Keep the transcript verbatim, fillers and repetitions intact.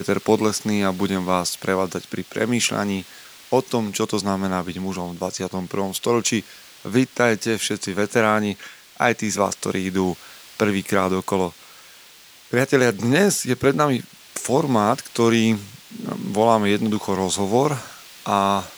Peter Podlesný a budem vás prevádzať pri premýšľaní o tom, čo to znamená byť mužom v dvadsiatom prvom storočí. Vítajte všetci veteráni, aj tí z vás, ktorí idú prvýkrát okolo. Priatelia, dnes je pred nami formát, ktorý voláme jednoducho rozhovor a